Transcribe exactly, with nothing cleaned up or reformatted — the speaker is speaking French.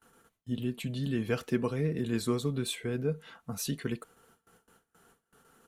Il étudie les vertébrés et les oiseaux de Suède, ainsi que les coraux.